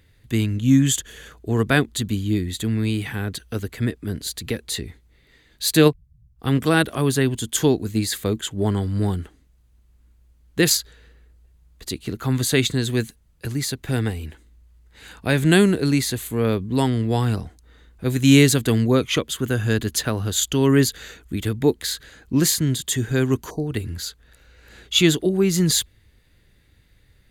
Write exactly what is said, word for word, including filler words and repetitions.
being used or about to be used, and we had other commitments to get to. Still, I'm glad I was able to talk with these folks one-on-one. This particular conversation is with Elisa Permain. I have known Elisa for a long while. Over the years I've done workshops with her, heard her tell her stories, read her books, listened to her recordings. She has always inspired